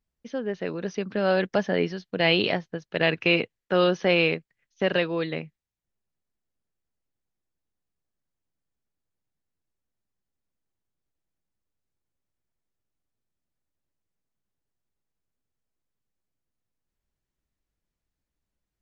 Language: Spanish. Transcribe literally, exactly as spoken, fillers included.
Esos de seguro siempre va a haber pasadizos por ahí hasta esperar que todo se, se regule.